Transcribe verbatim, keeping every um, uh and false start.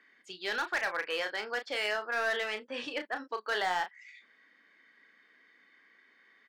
si yo no fuera porque yo tengo H B O, probablemente yo tampoco la